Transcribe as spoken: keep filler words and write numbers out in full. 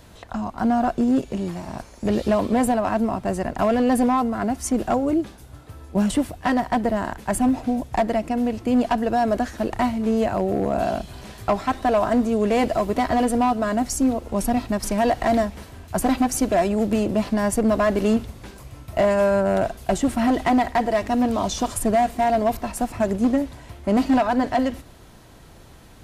اه انا رايي لو ماذا لو قعد معتذرا، اولا لازم اقعد مع نفسي الاول وهشوف انا قادره اسامحه، قادره اكمل تاني قبل بقى ما ادخل اهلي او او حتى لو عندي ولاد او بتاع. انا لازم اقعد مع نفسي واصارح نفسي، هل انا اصارح نفسي بعيوبي، احنا سيبنا بعض ليه، اشوف هل انا قادره اكمل مع الشخص ده فعلا وافتح صفحه جديده. لان احنا لو قعدنا نقلب